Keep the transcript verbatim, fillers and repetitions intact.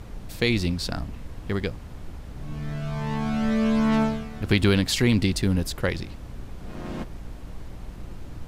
phasing sound. Here we go. If we do an extreme detune, it's crazy.